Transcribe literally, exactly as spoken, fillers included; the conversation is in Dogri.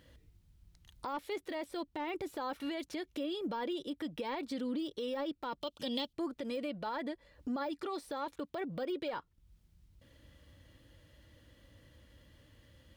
आफिस त्रै सौ पैंठ साफ्टवेयर च केईं बारी इक गैर जरूरी एआई पापअप कन्नै भुगतने दे बाद माइक्रोसाफ्ट उप्पर ब'री पेआ।